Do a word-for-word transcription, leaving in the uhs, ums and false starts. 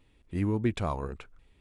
He will be tolerant.